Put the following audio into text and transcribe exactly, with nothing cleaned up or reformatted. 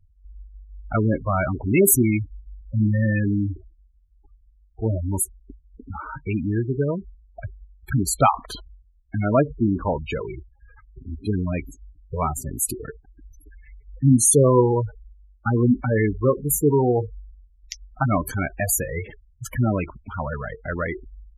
I went by Uncle Nancy, and then, boy, almost eight years ago, I kind of stopped. And I liked being called Joey. I didn't like the last name Stewart. And so I, I wrote this little, I don't know, kind of essay. It's kind of like how I write. I write